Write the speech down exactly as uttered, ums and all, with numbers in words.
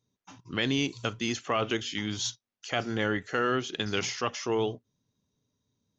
Many of these projects use catenary curves in their structural